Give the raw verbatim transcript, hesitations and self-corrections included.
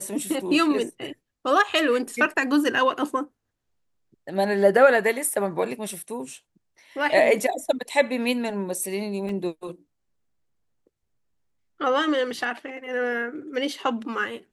ما شفتوش يوم من لسه. والله حلو، انت اتفرجت على الجزء الاول اصلا؟ ما انا لا ده ولا ده لسه، ما بقول لك ما شفتوش. والله آه، حلو. انت اصلا بتحبي مين من الممثلين اليومين دول؟ والله ما مش عارفه يعني، انا ماليش حب معاه.